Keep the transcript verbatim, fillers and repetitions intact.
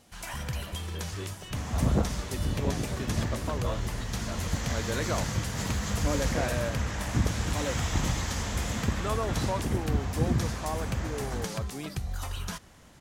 Esse jogo que a gente tá falando, mas é legal. Olha, cara, é... fala aí. Não, não, só que o Douglas fala que o, a Green